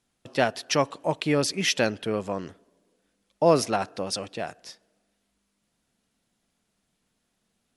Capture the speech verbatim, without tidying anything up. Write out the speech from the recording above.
Atyát csak aki az Istentől van, az látta az Atyát.